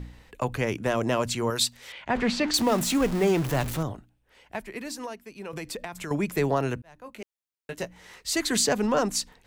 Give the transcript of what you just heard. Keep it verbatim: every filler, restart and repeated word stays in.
Okay, now now it's yours. After six months, you had named that phone. After it isn't like that, you know, they t after a week they wanted it back. Okay, six or seven months,